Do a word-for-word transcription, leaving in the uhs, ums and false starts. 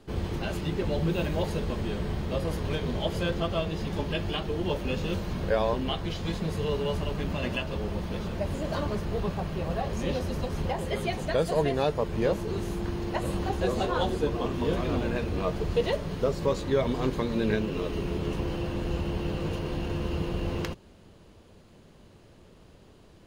Das liegt aber auch mit an dem Offset-Papier. Das ist das Problem. Ein Offset hat halt nicht die komplett glatte Oberfläche. Ja. Und matt gestrichen ist oder sowas hat auf jeden Fall eine glatte Oberfläche. Das ist jetzt auch noch das Probepapier, oder? Ist nee, das, ist das, das ist jetzt das, das ist Originalpapier. Das ist, das, das das ist halt Offset-Papier, was ihr in den Händen hattet. Bitte? Das, was ihr am Anfang in den Händen hattet.